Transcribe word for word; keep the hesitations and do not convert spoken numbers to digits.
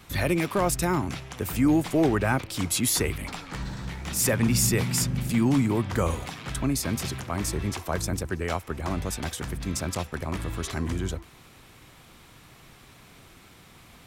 Heading across town, the Fuel Forward app keeps you saving. seventy-six, fuel your go. twenty cents is a combined savings of five cents every day off per gallon, plus an extra fifteen cents off per gallon for first-time users.